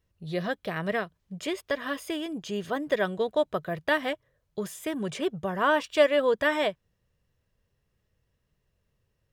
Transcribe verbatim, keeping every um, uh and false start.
यह कैमरा जिस तरह से इन जीवंत रंगों को पकड़ता है उससे मुझे बड़ा आश्चर्य होता है।